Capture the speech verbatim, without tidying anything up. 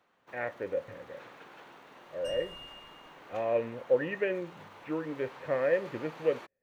after the pandemic, all right? Um, or even during this time, because this is what